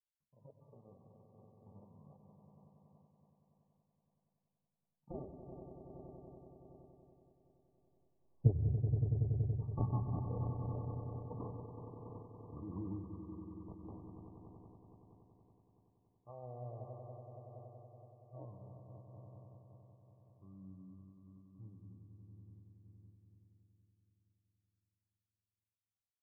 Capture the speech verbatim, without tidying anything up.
ほうほうほう。ああ、あうん、うん。